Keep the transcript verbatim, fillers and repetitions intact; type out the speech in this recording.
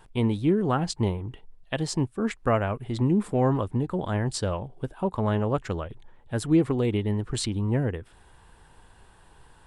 In the year last named, Edison first brought out his new form of nickel-iron cell with alkaline electrolyte, as we have related in the preceding narrative.